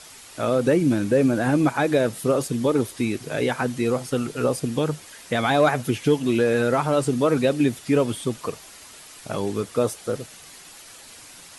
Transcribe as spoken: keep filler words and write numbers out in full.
اه دايما دايما اهم حاجه في راس البر فطير. اي حد يروح سل- راس البر. يعني معايا واحد في الشغل آه، راح راس البر جاب لي فطيره بالسكر او بالكاستر.